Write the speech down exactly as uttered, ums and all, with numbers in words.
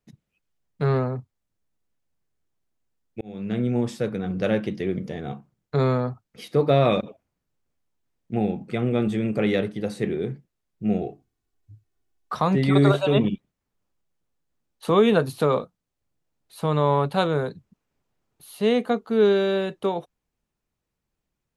うん、もう何もしたくない、だらけてるみたいなうん、人が、もうガンガン自分からやる気出せる、もう、っ環境とていうかじゃね？人に、そういうのってそう、その、多分、性格と